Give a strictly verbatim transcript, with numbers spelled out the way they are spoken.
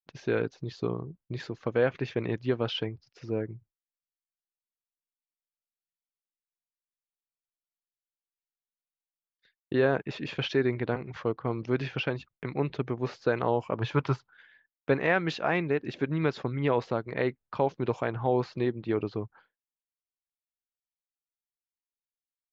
Das ist ja jetzt nicht so, nicht so verwerflich, wenn er dir was schenkt, sozusagen. Ja, ich, ich verstehe den Gedanken vollkommen. Würde ich wahrscheinlich im Unterbewusstsein auch, aber ich würde das, wenn er mich einlädt, ich würde niemals von mir aus sagen, ey, kauf mir doch ein Haus neben dir oder so.